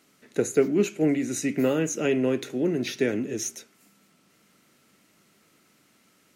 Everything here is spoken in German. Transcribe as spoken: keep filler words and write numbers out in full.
dass der Ursprung dieses Signals ein Neutronenstern ist.